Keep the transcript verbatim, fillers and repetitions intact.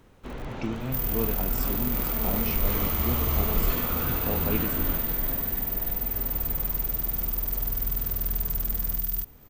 Döhler wurde als Sohn des Braunschweiger Bürgerbauers Viktor Walde geboren.